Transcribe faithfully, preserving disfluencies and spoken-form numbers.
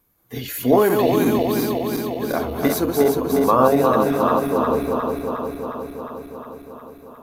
They formed a visible mile and a half away.